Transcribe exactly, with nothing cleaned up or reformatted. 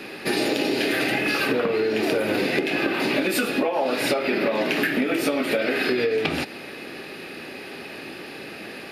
So really sad. And it's just Brawl, like suck it Brawl. You look so much better. Yeah.